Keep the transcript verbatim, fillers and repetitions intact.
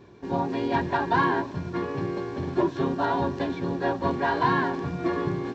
Vou me acabar, com chuva ou sem chuva eu vou pra lá.